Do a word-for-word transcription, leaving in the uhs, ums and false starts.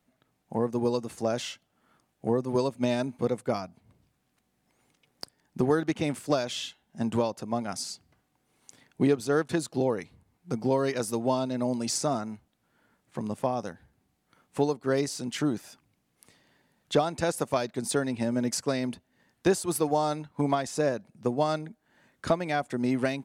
or of the will of the flesh, or of the will of man, but of God. The Word became flesh and dwelt among us. We observed his glory, the glory as the one and only Son from the Father, full of grace and truth. John testified concerning him and exclaimed, "This was the one whom I said, the one coming after me ranked